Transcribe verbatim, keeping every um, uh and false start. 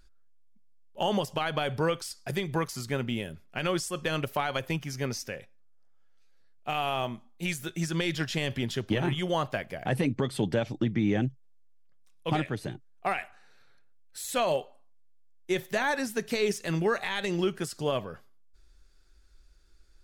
almost bye-bye Brooks. I think Brooks is going to be in. I know he slipped down to five. I think he's going to stay. Um, he's the, he's a major championship winner. Yeah. You want that guy. I think Brooks will definitely be in. one hundred percent. Okay. All right. So if that is the case and we're adding Lucas Glover,